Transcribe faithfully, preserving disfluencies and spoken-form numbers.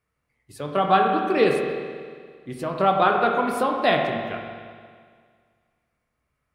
Isso é um trabalho do Crespo. Isso é um trabalho da comissão técnica.